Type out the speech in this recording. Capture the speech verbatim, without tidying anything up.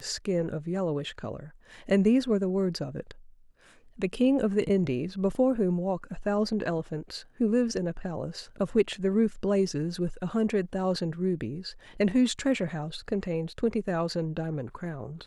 skin of yellowish color, and these were the words of it. The king of the Indies, before whom walk a thousand elephants, who lives in a palace, of which the roof blazes with a hundred thousand rubies, and whose treasure house contains twenty thousand diamond crowns,